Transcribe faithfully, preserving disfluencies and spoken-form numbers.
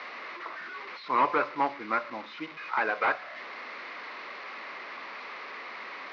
Son emplacement fait maintenant suite à la batte.